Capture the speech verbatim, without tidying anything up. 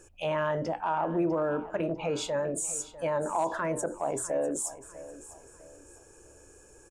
And uh, we were putting patients in all kinds of places.